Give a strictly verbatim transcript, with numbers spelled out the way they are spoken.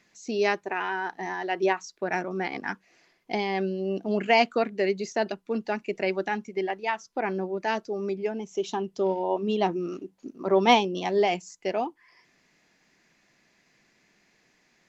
sia tra eh, la diaspora romena. Um, un record registrato appunto anche tra i votanti della diaspora, hanno votato un milione e seicentomila romeni all'estero.